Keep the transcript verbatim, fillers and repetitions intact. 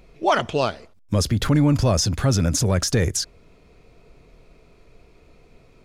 What a play. Must be twenty-one plus and present in select states.